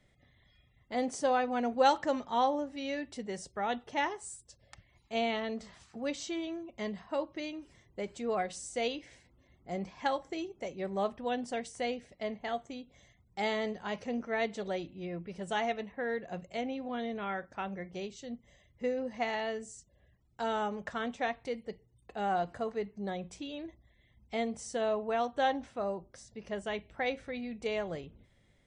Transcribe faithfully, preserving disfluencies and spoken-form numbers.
And so I want to welcome all of you to this broadcast and wishing and hoping that you are safe and healthy, that your loved ones are safe and healthy. And I congratulate you because I haven't heard of anyone in our congregation who has um, contracted the uh, COVID nineteen. And so well done, folks, because I pray for you daily.